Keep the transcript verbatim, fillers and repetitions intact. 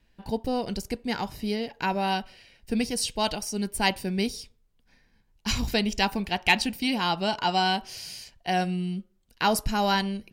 Gruppe und das gibt mir auch viel, aber für mich ist Sport auch so eine Zeit für mich, auch wenn ich davon gerade ganz schön viel habe, aber ähm, auspowern,